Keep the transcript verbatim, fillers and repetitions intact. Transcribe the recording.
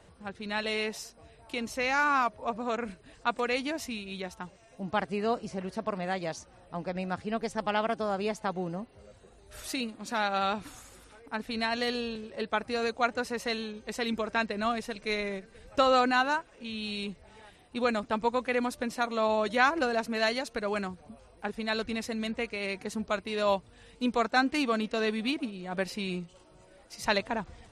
Al final es quien sea a por, a por ellos y, y ya está. Un partido y se lucha por medallas, aunque me imagino que esa palabra todavía es tabú, ¿no? Sí, o sea, al final el, el partido de cuartos es el, es el importante, ¿no? Es el que todo o nada y, y bueno, tampoco queremos pensarlo ya, lo de las medallas, pero bueno, al final lo tienes en mente que, que es un partido importante y bonito de vivir y a ver si, si sale cara.